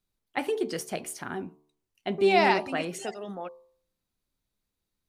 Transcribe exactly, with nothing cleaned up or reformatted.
I think it just takes time and being Yeah, in I a think it place takes a little more